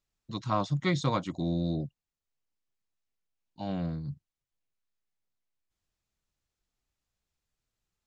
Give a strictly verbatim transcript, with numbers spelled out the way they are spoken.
도 다 섞여 있어 가지고 어.